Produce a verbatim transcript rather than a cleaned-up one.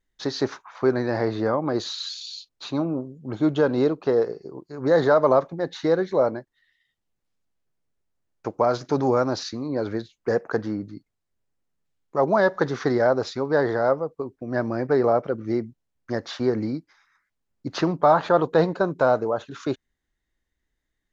não sei se você foi na região, mas tinha um no Rio de Janeiro, que é, eu, eu viajava lá porque minha tia era de lá, né? Então quase todo ano assim, às vezes época de, de alguma época de feriado assim, eu viajava co- com minha mãe para ir lá para ver minha tia ali. E tinha um parque chamado Terra Encantada. Eu acho que ele